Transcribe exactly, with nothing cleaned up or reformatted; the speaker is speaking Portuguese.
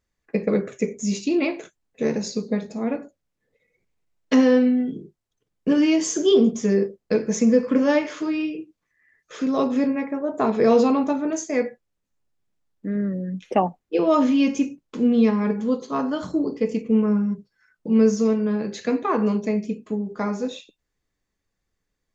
acabei por ter que desistir, né? Porque já era super tarde. Ahm, no dia seguinte, assim que acordei, fui, fui logo ver onde é que ela estava. Ela já não estava na sede. Hum, então, Eu ouvia tipo miar do outro lado da rua, que é tipo uma, uma zona descampada, não tem tipo casas.